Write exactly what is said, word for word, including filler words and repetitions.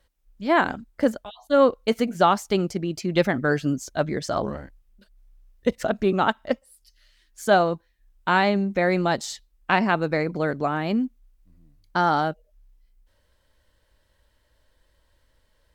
Yeah, because also it's exhausting to be two different versions of yourself, right. if I'm being honest. So I'm very much, I have a very blurred line. Uh,